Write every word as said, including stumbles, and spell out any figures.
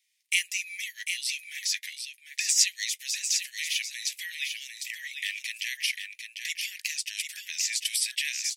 and the miracles of Mexico. This series presents information based partly on theory and conjecture. The podcaster's purpose is to suggest